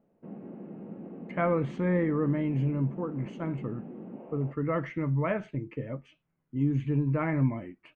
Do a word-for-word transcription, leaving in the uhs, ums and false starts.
Talisay remains an important center for the production of blasting caps used in dynamite.